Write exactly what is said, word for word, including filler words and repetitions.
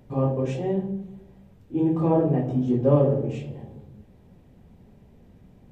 کار باشه این کار نتیجه دار میشه.